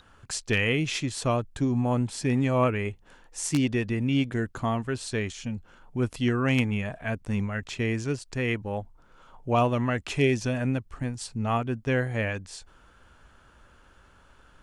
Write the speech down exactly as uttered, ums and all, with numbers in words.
Next day she saw two Monsignori seated in eager conversation with Urania at the Marchesa's table, while the Marchesa and the prince nodded their heads.